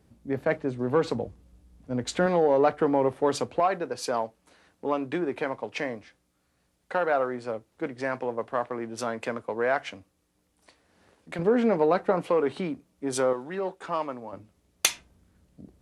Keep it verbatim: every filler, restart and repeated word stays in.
the effect is reversible. An external electromotive force applied to the cell will undo the chemical change. Car battery is a good example of a properly designed chemical reaction. The conversion of electron flow to heat is a real common one.